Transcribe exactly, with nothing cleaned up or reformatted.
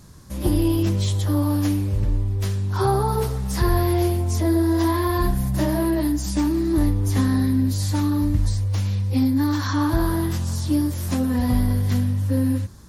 Each toy, hold tight to laughter and summertime songs. In our hearts you'll forever